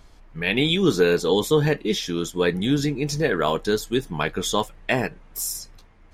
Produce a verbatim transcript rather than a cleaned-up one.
Many users also had issues when using Internet routers with Microsoft Ants.